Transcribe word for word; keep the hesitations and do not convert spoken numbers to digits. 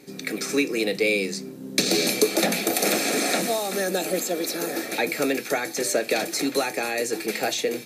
completely in a daze. Oh man, that hurts every time. I come into practice, I've got two black eyes, a concussion,